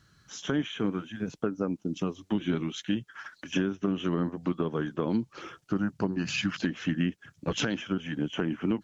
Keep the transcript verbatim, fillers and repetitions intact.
Z częścią rodziny spędzam ten czas w Budzie Ruskiej, gdzie zdążyłem wybudować dom, który pomieścił w tej chwili no, część rodziny, część wnuków.